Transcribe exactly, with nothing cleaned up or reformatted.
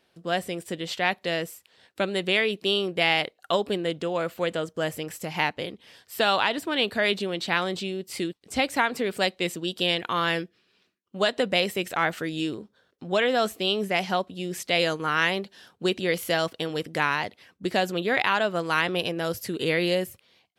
blessings to distract us from the very thing that opened the door for those blessings to happen. So I just want to encourage you and challenge you to take time to reflect this weekend on what the basics are for you. What are those things that help you stay aligned with yourself and with God? Because when you're out of alignment in those two areas,